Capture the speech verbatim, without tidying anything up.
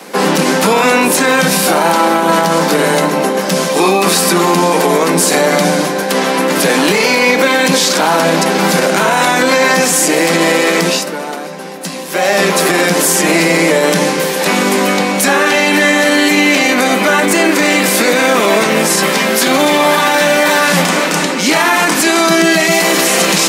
Bunte Farben rufst du uns her, dein Leben strahlt für alle sichtbar, die Welt wird sehen. Deine Liebe bahnt den Weg für uns, du allein, ja du lebst,